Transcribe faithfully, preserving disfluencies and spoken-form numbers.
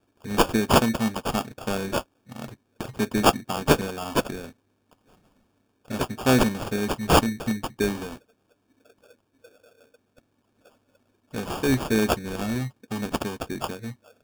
也是身旁的厂商啊，这就是大家的那个，那是再怎么核心深进的人，呃，这个是来我们的这个。